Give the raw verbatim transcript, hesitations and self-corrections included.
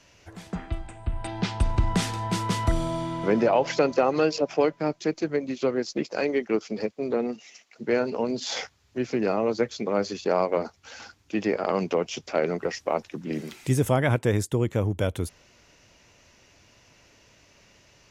Wenn der Aufstand damals Erfolg gehabt hätte, wenn die Sowjets nicht eingegriffen hätten, dann wären uns, wie viele Jahre? sechsunddreißig Jahre D D R und deutsche Teilung erspart geblieben. Diese Frage hat der Historiker Hubertus